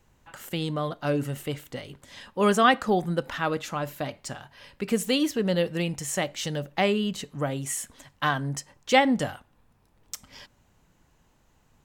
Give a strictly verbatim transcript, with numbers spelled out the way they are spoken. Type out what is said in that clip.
female over fifty, or as I call them, the power trifecta, because these women are at the intersection of age, race and gender.